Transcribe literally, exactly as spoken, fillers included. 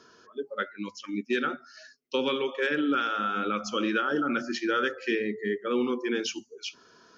¿vale? Para que nos transmitiera todo lo que es la, la actualidad y las necesidades que, que cada uno tiene en su, en su